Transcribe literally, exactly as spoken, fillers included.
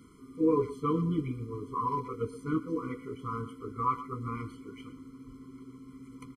Quote so meaningless, all but a simple exercise for Doctor Masterson.